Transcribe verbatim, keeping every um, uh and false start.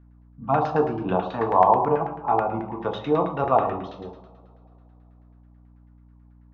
Va cedir la seua obra a la Diputació de València.